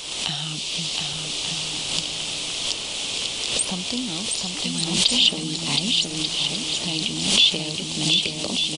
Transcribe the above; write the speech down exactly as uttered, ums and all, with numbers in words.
Um, um, something else, something I want to show you guys, show you guys, I do not share with many people.